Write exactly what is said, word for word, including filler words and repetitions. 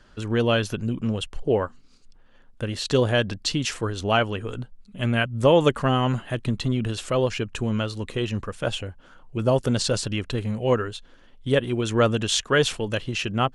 realized that Newton was poor, that he still had to teach for his livelihood, and that though the Crown had continued his fellowship to him as Lucasian professor without the necessity of taking orders, yet it was rather disgraceful that he should not